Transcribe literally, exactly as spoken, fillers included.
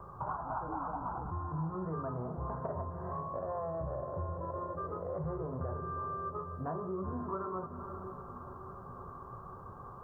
ಮುಂದೆ ಮನೆ ಹೇಳಿ ಅಂಕಲ್, ನನಗೆ ಇಂಗ್ಲೀಷ್ ಬರೋ